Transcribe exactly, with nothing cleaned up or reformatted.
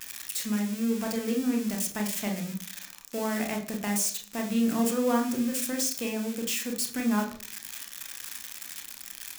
to my view, but a lingering death by famine, or at the best by being overwhelmed in the first gale which should spring up.